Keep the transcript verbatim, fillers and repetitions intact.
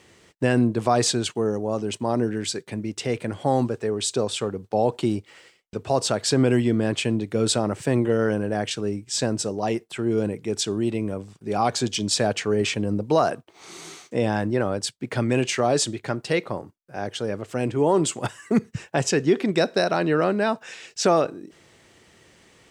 Then devices where, well, there's monitors that can be taken home, but they were still sort of bulky. The pulse oximeter you mentioned, it goes on a finger and it actually sends a light through and it gets a reading of the oxygen saturation in the blood. And, you know, it's become miniaturized and become take home. I actually have a friend who owns one. I said, you can get that on your own now? So